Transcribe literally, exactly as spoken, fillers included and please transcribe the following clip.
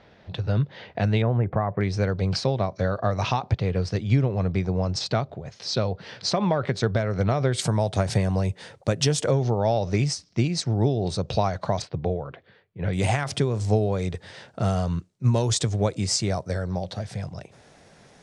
to them, and the only properties that are being sold out there are the hot potatoes that you don't want to be the one stuck with. So some markets are better than others for multifamily, but just overall, these these rules apply across the board. You know, you have to avoid um, most of what you see out there in multifamily.